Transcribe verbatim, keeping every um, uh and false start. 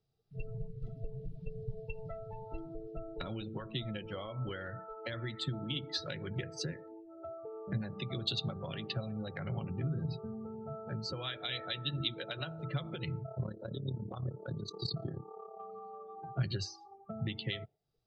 I was working in a job where every two weeks I would get sick. And I think it was just my body telling me, like, I don't want to do this. And so I, I, I didn't even, I left the company. Like, I didn't even vomit. I just disappeared. I just became